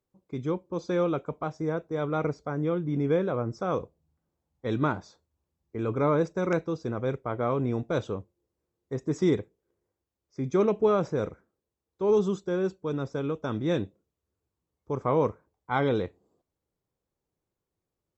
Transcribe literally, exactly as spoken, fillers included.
que yo poseo la capacidad de hablar español de nivel avanzado. El más, he logrado este reto sin haber pagado ni un peso. Es decir, si yo lo puedo hacer, todos ustedes pueden hacerlo también. Por favor, hágale.